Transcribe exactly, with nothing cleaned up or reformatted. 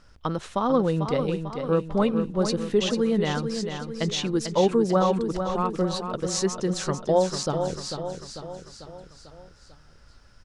On the following day, her appointment was officially announced, and she was overwhelmed with proffers of assistance from all sides.